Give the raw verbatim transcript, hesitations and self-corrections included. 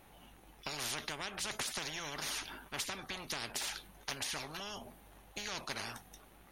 Els acabats exteriors estan pintats en salmó i ocre.